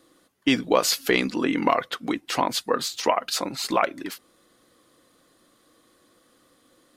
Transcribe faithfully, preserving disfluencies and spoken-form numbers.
It was faintly marked with transverse stripes on slide leaf.